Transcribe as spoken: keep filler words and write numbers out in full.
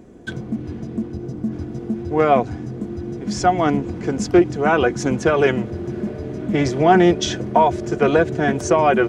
Well, if someone can speak to Alex and tell him he's one inch off to the left-hand side of